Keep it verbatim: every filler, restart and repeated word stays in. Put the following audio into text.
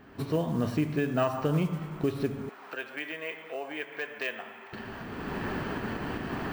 на сите настани кои се предвидени овие пет дена.